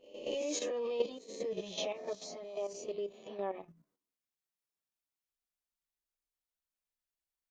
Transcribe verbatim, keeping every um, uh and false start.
is related to the Jacobson density theorem.